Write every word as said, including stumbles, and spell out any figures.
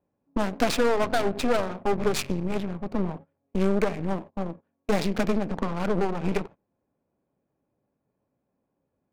まあ、多少若いうちは大風呂敷に命じることもいうぐらいの野心家的なところがある方がいいとか